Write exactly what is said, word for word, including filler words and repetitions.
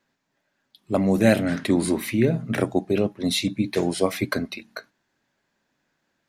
La moderna teosofia recupera el principi teosòfic antic.